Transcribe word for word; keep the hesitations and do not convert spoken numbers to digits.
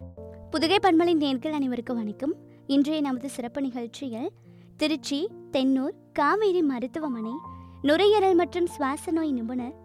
புதுகை பண்பலை நேயர்கள் அனைவருக்கும் வணக்கம். இன்றைய நமது சிறப்பு நிகழ்ச்சியில் திருச்சி தென்னூர் காவேரி மருத்துவமனை நுரையீரல் மற்றும் சுவாச நோய் நிபுணர்